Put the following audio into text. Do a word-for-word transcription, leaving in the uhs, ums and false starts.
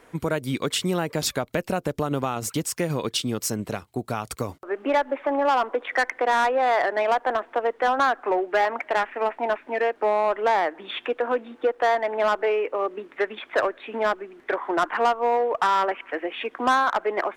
Poradí oční lékařka Petra Teplanová z dětského očního centra Kukátko. Vybírat by se měla lampička, která je nejlépe nastavitelná kloubem, která se vlastně nasměruje podle výšky toho dítěte. Neměla by být ve výšce očí, měla by být trochu nad hlavou a lehce ze šikma, aby neos